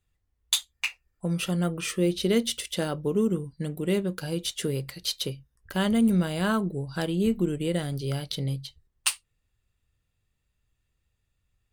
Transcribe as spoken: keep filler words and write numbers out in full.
Omushana gushwekire ekicu kya bururu nigureebekaho ekicweka kikye kandi enyuma yagwo hariyo eiguru ry'erangi ya kinekye.